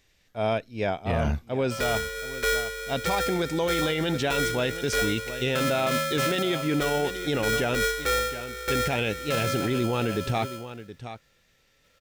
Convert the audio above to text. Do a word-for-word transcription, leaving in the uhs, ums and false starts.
Uh, yeah. yeah. Um, I was, uh, I was uh, uh, talking with Loie Lehman, John's wife, this week, and um, as many of you know, you know, John's been kind of, yeah, hasn't really wanted to talk. Wanted to talk.